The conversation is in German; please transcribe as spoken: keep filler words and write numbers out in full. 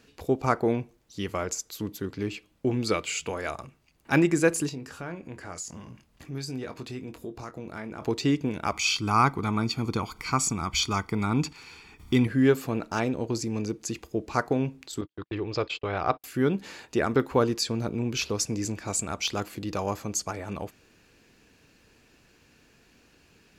pro Packung, jeweils zuzüglich Umsatzsteuer. An die gesetzlichen Krankenkassen müssen die Apotheken pro Packung einen Apothekenabschlag oder manchmal wird er auch Kassenabschlag genannt, in Höhe von ein Euro siebenundsiebzig pro Packung zuzüglich Umsatzsteuer abführen. Die Ampelkoalition hat nun beschlossen, diesen Kassenabschlag für die Dauer von zwei Jahren auf